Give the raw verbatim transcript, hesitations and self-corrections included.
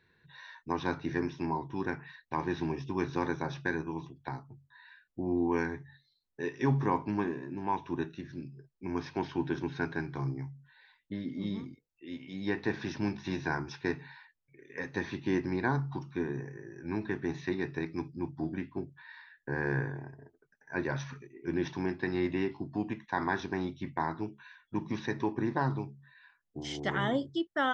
Nós já tivemos numa altura, talvez umas duas horas à espera do resultado. O, eh, eu próprio, numa, numa altura, tive umas consultas no Santo António Uhum. e, e, e até fiz muitos exames, que até fiquei admirado, porque nunca pensei até que no, no público. eh, Aliás, eu neste momento tenho a ideia que o público está mais bem equipado do que o setor privado. O, Está eh, equipado.